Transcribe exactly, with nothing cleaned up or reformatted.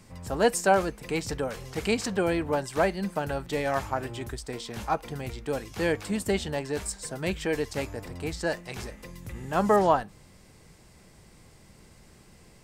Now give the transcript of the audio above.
So let's start with Takeshita-dori. Takeshita-dori runs right in front of J R Harajuku Station up to Meiji-dori. There are two station exits, so make sure to take the Takeshita exit. Number one.